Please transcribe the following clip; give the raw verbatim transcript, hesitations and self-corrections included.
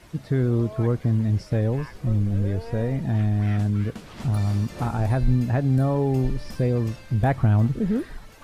to to work in, in sales in, in the U S A, and um, I had had no sales background. Mm-hmm.